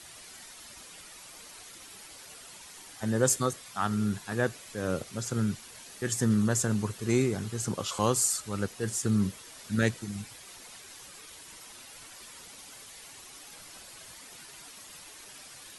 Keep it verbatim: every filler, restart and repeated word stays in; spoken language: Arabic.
يعني رسم مثلاً عن حاجات آه، مثلا ترسم مثلا بورتريه، يعني ترسم اشخاص ولا بترسم اماكن؟